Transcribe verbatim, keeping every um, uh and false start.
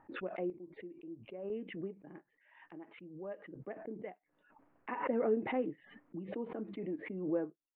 were able to engage with that and actually work to the breadth and depth at their own pace. We saw some students who were